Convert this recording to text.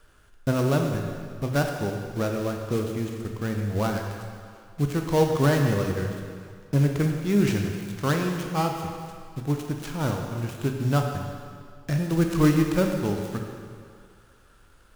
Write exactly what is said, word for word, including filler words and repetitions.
and a lemon, a vessel rather like those used for graining wax, which are called granulators, and a confusion of strange objects of which the child understood nothing, and which were utensils for